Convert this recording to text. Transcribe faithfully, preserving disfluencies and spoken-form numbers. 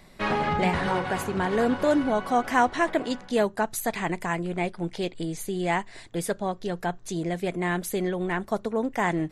และเฮาก็สิมาเริ่มต้นหัวข้อข่าวภาคดําอิฐเกี่ยวกับสถานการณ์อยู่ในของเขตเอเชียโดยเฉพาะเกี่ยวกับจีนและเวียดนามเซ็นลงนามข้อตกลงกัน